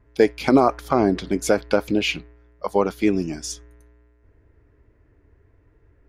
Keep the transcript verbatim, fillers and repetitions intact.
They cannot find an exact definition of what a feeling is.